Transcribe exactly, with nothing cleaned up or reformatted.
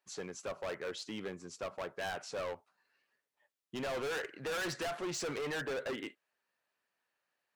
and stuff like, or Stevens and stuff like that. So, you know, there there is definitely some inner. De-